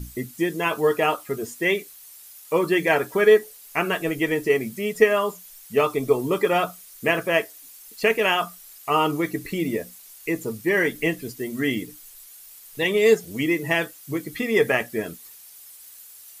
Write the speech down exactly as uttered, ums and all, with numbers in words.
It did not work out for the state. O J got acquitted. I'm not going to get into any details. Y'all can go look it up. Matter of fact, check it out on Wikipedia. It's a very interesting read. Thing is, we didn't have Wikipedia back then.